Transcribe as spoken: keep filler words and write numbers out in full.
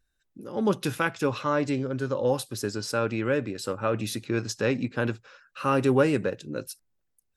almost de facto hiding under the auspices of Saudi Arabia. So how do you secure the state? You kind of hide away a bit. And that's